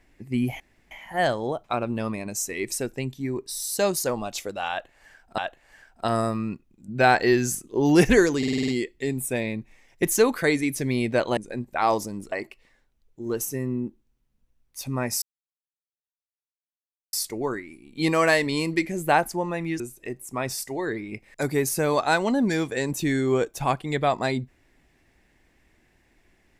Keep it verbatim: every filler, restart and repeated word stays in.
the hell out of No Man is Safe. So thank you so, so much for that. Uh, um, that is literally insane. It's so crazy to me that like and thousands like listen to my story. You know what I mean? Because that's what my music is. It's my story. Okay, so I want to move into talking about my